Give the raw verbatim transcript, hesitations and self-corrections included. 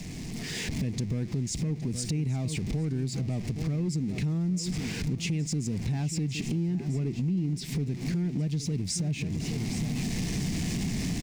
Bente Birkeland spoke with State House reporters about the pros and the cons, the chances of passage, and what it means for the current legislative session.